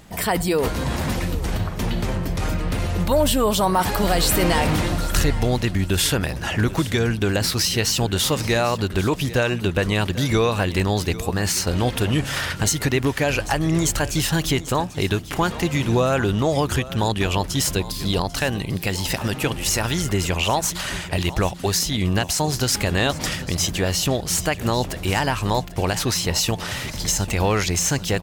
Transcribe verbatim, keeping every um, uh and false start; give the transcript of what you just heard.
Radio. Bonjour Jean-Marc Courage-Sénac. Très bon début de semaine. Le coup de gueule de l'association de sauvegarde de l'hôpital de Bagnères de Bigorre. Elle dénonce des promesses non tenues ainsi que des blocages administratifs inquiétants et de pointer du doigt le non-recrutement d'urgentistes qui entraîne une quasi-fermeture du service des urgences. Elle déplore aussi une absence de scanner, une situation stagnante et alarmante pour l'association qui s'interroge et s'inquiète